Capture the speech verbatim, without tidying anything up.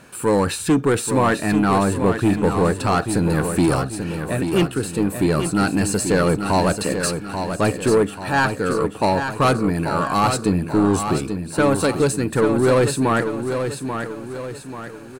for super smart for and super knowledgeable smart people and who are tots in their fields, and interesting fields, not necessarily politics, like George Packer or Paul Krugman or Austin Goolsbee. So it's like listening to really smart, really smart, really smart.